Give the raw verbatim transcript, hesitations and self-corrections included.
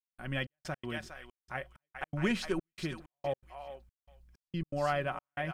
I mean, I guess I would. I, I, I wish that we could all see more eye to eye.